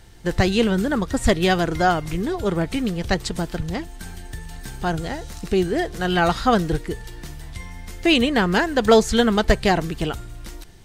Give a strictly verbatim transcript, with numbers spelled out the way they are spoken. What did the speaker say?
இந்த தையல் வந்து நமக்கு சரியாக வருதா அப்படின்னு ஒரு வாட்டி நீங்கள் தைச்சு பார்த்துருங்க. பாருங்கள், இப்போ இது நல்ல அழகாக வந்திருக்கு. இப்போ இனி நாம் இந்த ப்ளவுஸில் நம்ம தைக்க ஆரம்பிக்கலாம்.